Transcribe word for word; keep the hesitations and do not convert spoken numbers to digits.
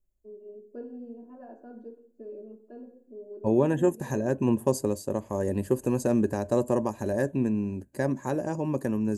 وكل حلقة سبجكت مختلف هو انا ودنيا شفت حلقات منفصلة الصراحة، يعني شفت مثلا بتاع تلات اربع حلقات من كام حلقة هم كانوا